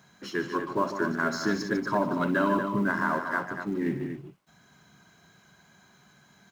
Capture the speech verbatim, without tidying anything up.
were clustered and have since been called the Manoa Punahou Catholic Community.